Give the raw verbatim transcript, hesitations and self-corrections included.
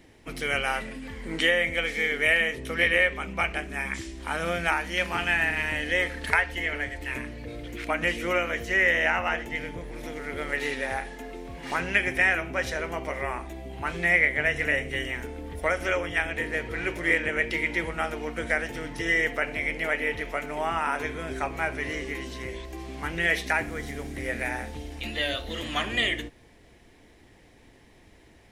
முத்துவேலார் இங்கே எங்களுக்கு வேலை தொழிலே மண்பாட்டம். அதுவும் இந்த அதிகமான இதே காய்ச்சி விளக்குத்தேன். பண்ணி சூழலை வச்சு வியாபாரிகளுக்கு கொடுத்துக்கிட்டு இருக்கோம். வெளியில் மண்ணுக்கு தான் ரொம்ப சிரமப்படுறோம். மண்ணே கிடைக்கல எங்கேயும். குளத்துல கொஞ்சம் அங்கிட்டு இந்த பில்லு புளியில் வெட்டி கிட்டி கொண்டாந்து போட்டு கரைச்சி ஊற்றி பண்ணி கிண்ணி வடி வெட்டி பண்ணுவோம். அதுக்கும் கம்மா பெரிய கிரிச்சு மண்ணு ஸ்டாக் வச்சுக்க முடியலை. இந்த ஒரு மண்ணை எடுத்து